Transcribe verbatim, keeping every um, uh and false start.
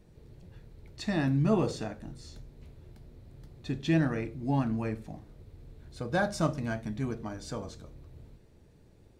ten milliseconds to generate one waveform. So that's something I can do with my oscilloscope.